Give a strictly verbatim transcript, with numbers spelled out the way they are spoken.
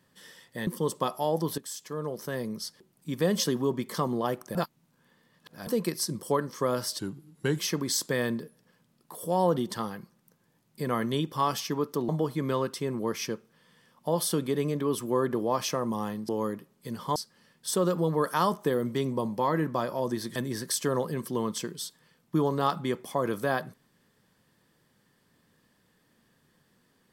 and influenced by all those external things, eventually we'll become like them. I think it's important for us to make sure we spend quality time in our knee posture with the humble humility and worship, also getting into His Word to wash our minds, Lord, in humble, so that when we're out there and being bombarded by all these and these external influencers, we will not be a part of that.